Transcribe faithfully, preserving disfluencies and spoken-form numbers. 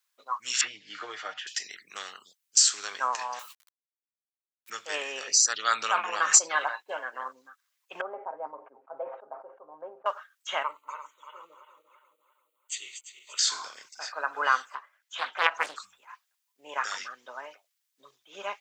I figli, come faccio a tenerli? No, assolutamente. No. Va bene, e sta arrivando l'ambulanza. Una segnalazione anonima e non ne parliamo più. Adesso da questo momento c'era un Sì, sì, assolutamente. Ecco l'ambulanza, c'è anche la polizia. Mi raccomando, eh, non dire